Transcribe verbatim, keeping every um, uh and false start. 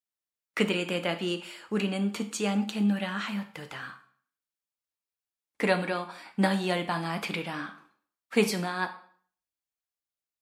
그들의 대답이 우리는 듣지 않겠노라 하였도다. 그러므로 너희 열방아 들으라. 회중아